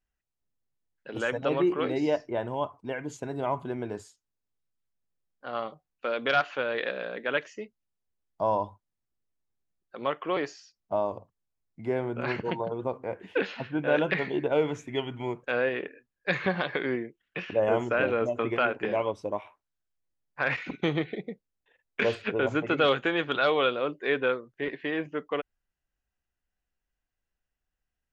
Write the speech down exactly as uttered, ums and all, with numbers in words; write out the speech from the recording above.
اللعيب ده السنه دي مارك اللي هي رويس. يعني هو لعب السنه دي معاهم في الام ال اس. اه فبيلعب في آه، جالاكسي. اه. مارك رويس. اه جامد موت والله. بط- حسيت انها لفه بعيده قوي بس جامد موت. اي. لا يا عم بس انت عايز طلعت جامد استمتعت في يعني. اللعبه بصراحه. بس بس انت محتاجين. توهتني في الاول، انا قلت ايه ده، في في ايه في الكوره.